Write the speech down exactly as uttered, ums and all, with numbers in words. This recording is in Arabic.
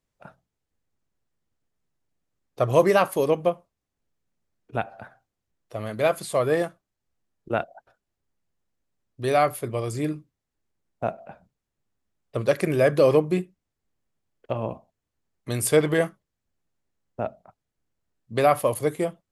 طب هو بيلعب في اوروبا؟ لا. تمام. بيلعب في السعوديه؟ لا. بيلعب في البرازيل؟ لا. انت متاكد ان اللعيب ده اوروبي؟ اه. من صربيا؟ لا. بيلعب في افريقيا؟